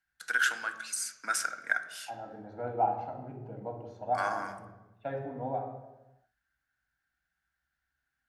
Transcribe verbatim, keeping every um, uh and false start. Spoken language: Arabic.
باتريك شون مايكلز مثلا يعني. انا بالنسبه لي بعشقه جدا برضه الصراحه، اه. يعني شايفه ان هو